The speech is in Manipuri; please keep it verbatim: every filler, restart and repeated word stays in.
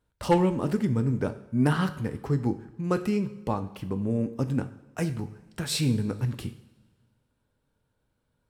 ꯊꯧꯔꯝ ꯑꯗꯨꯒꯤ ꯃꯅꯨꯡꯗ ꯅꯍꯥꯛꯅ ꯑꯩꯈꯣꯏꯕꯨ ꯃꯇꯦꯡ ꯄꯥꯡꯈꯤꯕ ꯃꯑꯣꯡ ꯑꯗꯨꯅ ꯑꯩꯕꯨ ꯇꯁꯦꯡꯅ ꯉꯛꯍꯟꯈꯤ꯫